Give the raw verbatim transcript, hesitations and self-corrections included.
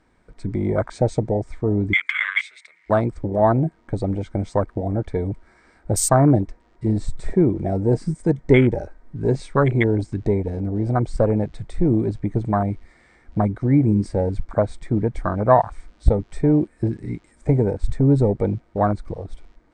to be accessible through the entire system. Length one, because I'm just going to select one or two. Assignment is two. Now this is the data. This right here is the data, and the reason I'm setting it to two is because my my greeting says press two to turn it off. So two is, think of this, two is open, one is closed.